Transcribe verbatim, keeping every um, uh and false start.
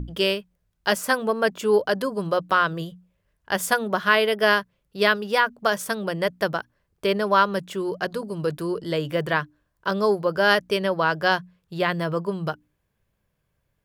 ꯒꯦ ꯑꯁꯪꯕ ꯃꯆꯨ ꯑꯗꯨꯒꯨꯝꯕ ꯄꯥꯝꯃꯤ, ꯑꯁꯪꯕ ꯍꯥꯏꯔꯒ ꯌꯥꯝ ꯌꯥꯛꯄ ꯑꯁꯪꯕ ꯅꯠꯇꯕ ꯇꯦꯟꯅꯋꯥ ꯃꯆꯨ ꯑꯗꯨꯒꯨꯝꯕꯗꯨ ꯂꯩꯒꯗ꯭ꯔꯥ? ꯑꯉꯧꯕꯒ ꯇꯦꯟꯅꯋꯥꯒ ꯌꯥꯟꯅꯕꯒꯨꯝꯕ꯫